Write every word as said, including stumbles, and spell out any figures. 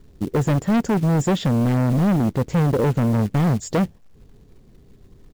is entitled Musician Marinelli detained over Malvade's death.